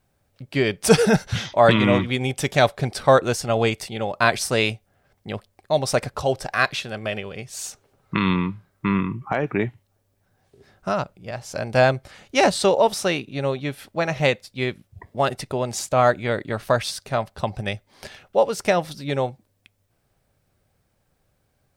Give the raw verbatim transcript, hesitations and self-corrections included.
good, or mm. you know, we need to kind of contort this in a way to, you know, actually, you know, almost like a call to action in many ways. Hmm. Mm. I agree. Ah, yes, and um, yeah. So obviously, you know, you've went ahead, you wanted to go and start your your first kind of company. What was kind of, you know,